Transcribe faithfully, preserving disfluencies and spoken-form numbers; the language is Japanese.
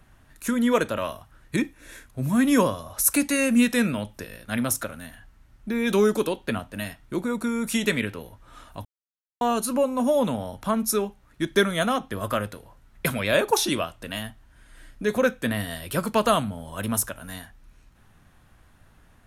急に言われたら、え、お前には透けて見えてんのってなりますからね。で、どういうことってなってね、よくよく聞いてみると、あ、これはズボンの方のパンツを言ってるんやなってわかると。いや、もうややこしいわってね。で、これってね、逆パターンもありますからね。